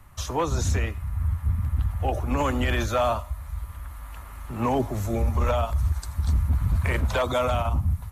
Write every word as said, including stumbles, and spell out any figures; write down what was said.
sobozese okunoonyereza n'okuvumbula eddagala